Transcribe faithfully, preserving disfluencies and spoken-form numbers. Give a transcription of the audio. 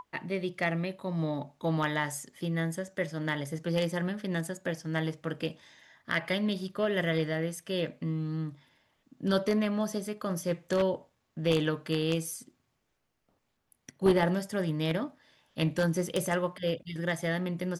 dedicarme como, como a las finanzas personales, especializarme en finanzas personales, porque acá en México la realidad es que mm, no tenemos ese concepto de lo que es cuidar nuestro dinero. Entonces es algo que desgraciadamente nos